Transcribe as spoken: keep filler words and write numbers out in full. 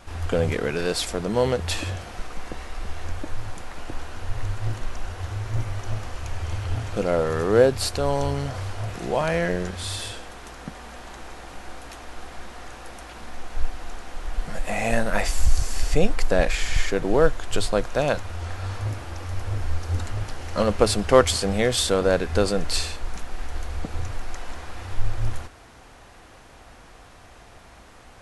I'm going to get rid of this for the moment. Put our redstone wires. And I think that should work just like that. I'm going to put some torches in here so that it doesn't